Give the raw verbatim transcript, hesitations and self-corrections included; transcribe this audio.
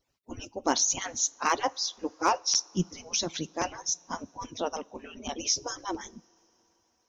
Unir comerciants àrabs locals i tribus africanes en contra del colonialisme alemany.